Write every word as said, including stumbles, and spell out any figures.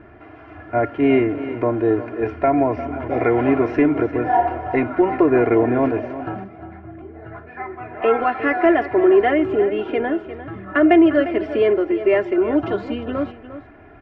aquí donde estamos reunidos siempre, pues, en punto de reuniones. En Oaxaca, las comunidades indígenas han venido ejerciendo desde hace muchos siglos